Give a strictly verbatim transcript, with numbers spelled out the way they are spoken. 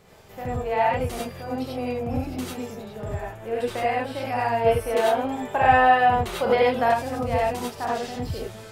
Ferroviária sempre foi um time muito difícil de jogar. Eu espero chegar esse ano para poder ajudar a Ferroviária a conquistar bastante título.